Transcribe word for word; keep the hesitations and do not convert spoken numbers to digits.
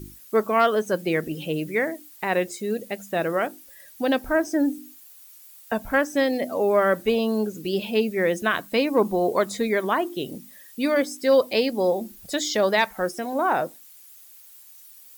regardless of their behavior, attitude, et cetera. When a person's a person or being's behavior is not favorable or to your liking, you are still able to show that person love.